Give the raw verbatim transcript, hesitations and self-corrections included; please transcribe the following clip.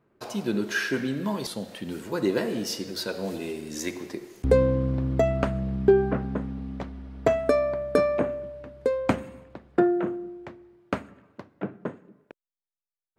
Partie de notre cheminement, ils sont une voie d'éveil si nous savons les écouter.